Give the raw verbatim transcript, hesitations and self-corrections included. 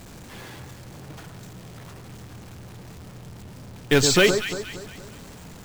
Is Satan